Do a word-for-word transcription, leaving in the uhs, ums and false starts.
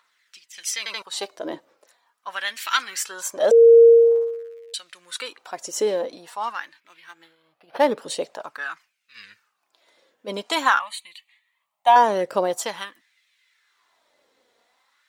digitalisering af projekterne, og hvordan forandringsledelsen ad, som du måske praktiserer i forvejen, når vi har med digitale projekter at gøre. Mm. Men i det her afsnit, der kommer jeg til at have